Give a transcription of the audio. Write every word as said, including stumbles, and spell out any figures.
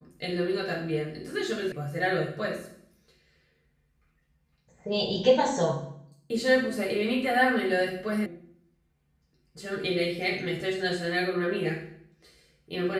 el domingo también. Entonces yo pensé, puedo hacer algo después. Sí, ¿y qué pasó? Y yo le puse, y viniste a dármelo después de... Yo, y le dije, me estoy yendo a cenar con una amiga. Y me pone,